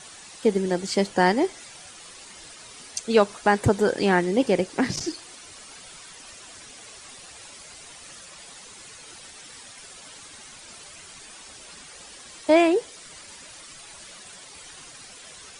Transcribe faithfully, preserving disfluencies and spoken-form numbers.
Kedimin adı Şeftali. Yok, ben tadı yani ne gerek var? Hey.